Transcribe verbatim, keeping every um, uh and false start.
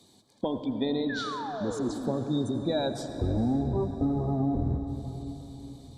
Funky vintage. This is funky as it gets.